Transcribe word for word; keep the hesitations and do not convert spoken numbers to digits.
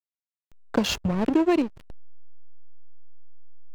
Кошмар, говорит?